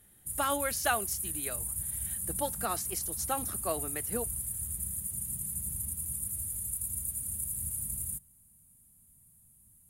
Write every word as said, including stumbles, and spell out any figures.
Power Sound Studio. De podcast is tot stand gekomen met hulp...